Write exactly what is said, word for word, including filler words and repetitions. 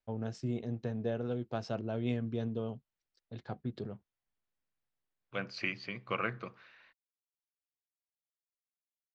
aún así entenderlo y pasarla bien viendo el capítulo. Bueno, sí, sí, correcto.